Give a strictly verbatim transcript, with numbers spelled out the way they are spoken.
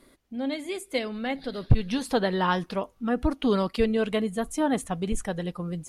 Non esiste un metodo più giusto dell'altro, ma è opportuno che ogni organizzazione stabilisca delle convenzioni.